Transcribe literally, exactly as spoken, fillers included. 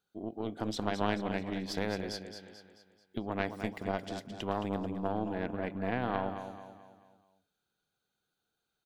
what comes to my mind when I hear you say that is, when I think about just dwelling in the moment right now,